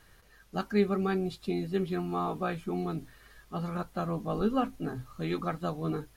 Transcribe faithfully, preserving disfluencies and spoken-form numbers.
Лакри вӑрман ӗҫченӗсем ҫырмапа ҫумӑн асӑрхаттару палли лартнӑ, хӑй юкарса хунӑ.